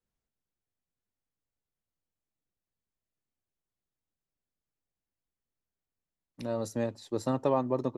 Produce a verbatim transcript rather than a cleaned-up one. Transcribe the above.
لا ما سمعتش، بس انا طبعا برضه